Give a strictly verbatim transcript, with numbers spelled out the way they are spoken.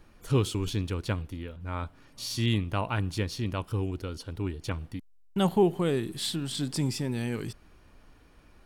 特殊性就降低了，那吸引到案件、吸引到客户的程度也降低。那会不会是不是近些年有一